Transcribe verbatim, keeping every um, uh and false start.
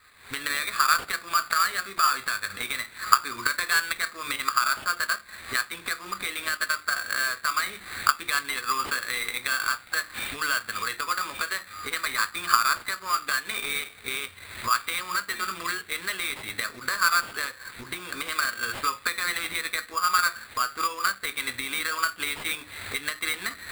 මෙන්න මේ වගේ හරස් කැපුමක් තමයි අපි භාවිත කරන්නේ. ඒ කියන්නේ අපි උඩට ගන්න කැපුම මෙහෙම හරස් අතට යටින් කැපුම කෙලින් අතට තමයි අපි ගන්න රෝස ඒක අත්ත මුල් අද්දනකොට. එතකොට මොකද එහෙම යටින් හරස් කැපුමක් ගන්න ඒ ඒ වටේ උනත් එතකොට මුල් එන්න ලේසියි. දැන් උඩ හරස් උඩින් මෙහෙම ස්ලොප් එක වෙන විදිහට කැපුවාම අර වතුර උනත් ඒ කියන්නේ දිලීර උනත් ලේසියෙන් එන්න නැති වෙන්න